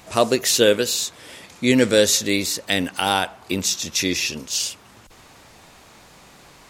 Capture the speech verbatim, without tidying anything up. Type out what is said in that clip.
public service, universities and art institutions.